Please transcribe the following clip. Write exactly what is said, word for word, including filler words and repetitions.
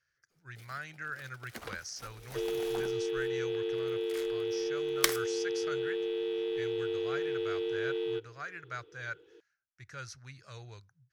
reminder and a request. So North Central Business Radio, we're coming up on show number six hundred, and we're delighted about that. We're delighted about that because we owe a